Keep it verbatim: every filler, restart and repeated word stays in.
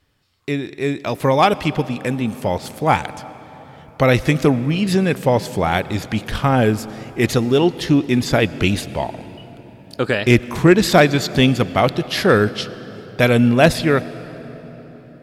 It, it, for a lot of people, the ending falls flat. But I think the reason it falls flat is because it's a little too inside baseball. Okay. It criticizes things about the church that unless you're